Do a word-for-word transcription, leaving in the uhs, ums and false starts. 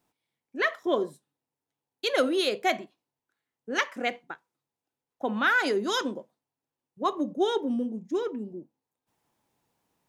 Lak-rose ina wi'e kadi lak redba ko maayo yoɗngo wabu goobu mu ngu jooɗi ngu.